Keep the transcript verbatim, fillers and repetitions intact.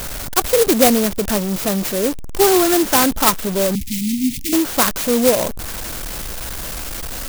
Up to the beginning of the present century, poor women found possible employment in spinning flax or wool.